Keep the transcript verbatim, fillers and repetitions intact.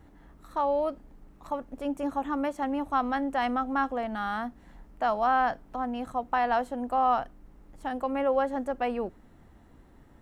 เขาเขาจริงๆเขาทำให้ฉันมีความมั่นใจมากๆเลยนะแต่ว่าตอนนี้เขาไปแล้วฉันก็ฉันก็ไม่รู้ว่าฉันจะไปอยู่